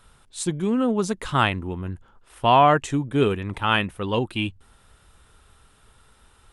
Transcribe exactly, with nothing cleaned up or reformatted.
Siguna was a kind woman, far too good and kind for Loki.